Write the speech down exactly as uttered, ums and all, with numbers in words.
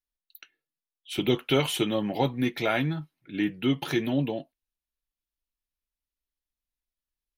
Ce docteur se nomme Rodney Cline, les deux prénoms dont